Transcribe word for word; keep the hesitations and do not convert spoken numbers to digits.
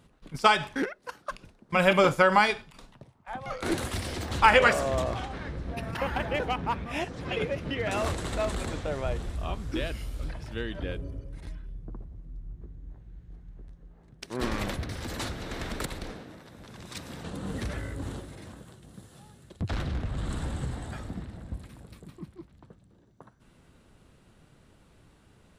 Inside. I'm gonna hit him with a thermite. I hit my... Uh, I hit your health with the thermite. I'm dead. I'm just very dead.